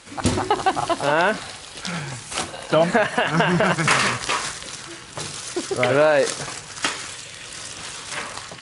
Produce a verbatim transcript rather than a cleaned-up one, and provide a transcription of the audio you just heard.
Huh? Don't. Right. Right.